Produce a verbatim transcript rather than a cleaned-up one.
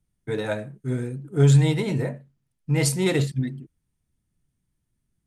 Böyle yani ö- özneyi değil de nesneyi eleştirmek.